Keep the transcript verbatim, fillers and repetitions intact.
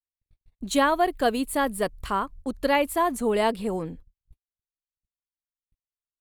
ज्यावर कवीचा जथ्था उतरायचा झोळ्या घेऊन.